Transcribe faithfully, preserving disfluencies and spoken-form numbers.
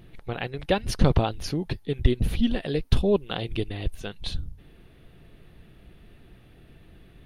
trägt man einen Ganzkörperanzug, in den viele Elektroden eingenäht sind.